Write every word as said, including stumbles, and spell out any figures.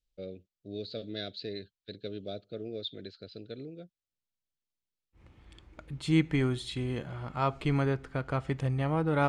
अ, वो सब मैं आपसे फिर कभी बात करूंगा, उसमें डिस्कशन कर लूंगा। जी पीयूष जी, अ, आपकी मदद का काफ़ी धन्यवाद। और